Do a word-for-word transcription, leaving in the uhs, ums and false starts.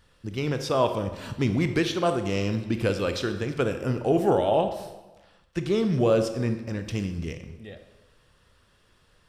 The game itself, I mean, we bitched about the game because of like certain things, but I mean, overall, the game was an entertaining game. Yeah.